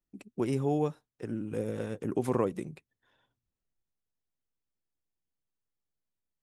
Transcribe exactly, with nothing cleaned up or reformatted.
وايه هو الاوفر رايدنج؟